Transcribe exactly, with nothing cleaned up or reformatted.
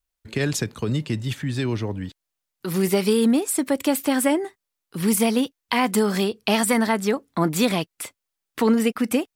lequel cette chronique est diffusée aujourd'hui. Vous avez aimé ce podcast AirZen ? Vous allez adorer AirZen Radio en direct. Pour nous écouter,